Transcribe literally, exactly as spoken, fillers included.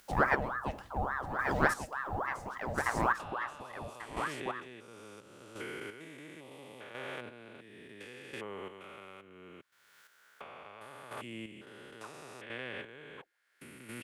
E